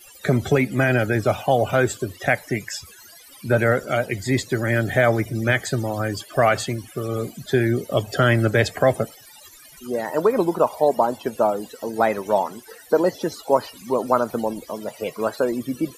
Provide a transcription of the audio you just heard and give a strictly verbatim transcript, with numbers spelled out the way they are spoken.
complete manner. There's a whole host of tactics that are, uh, exist around how we can maximise pricing for to obtain the best profit. Yeah, and we're going to look at a whole bunch of those later on, but let's just squash one of them on, on the head. Like, so if you did